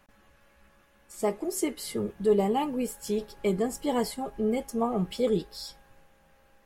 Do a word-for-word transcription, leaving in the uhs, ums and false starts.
Sa conception de la linguistique est d'inspiration nettement empirique.